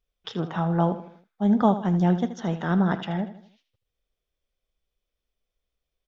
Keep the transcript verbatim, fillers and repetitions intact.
橋頭路，搵個朋友一齊打麻雀